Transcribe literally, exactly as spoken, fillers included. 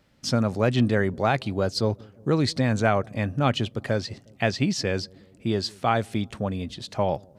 son of legendary Blackie Wetzel, really stands out, and not just because, as he says, he is five feet twenty inches tall.